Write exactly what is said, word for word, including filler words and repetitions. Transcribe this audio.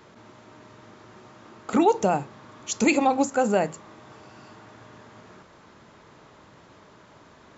Круто! Что я могу сказать?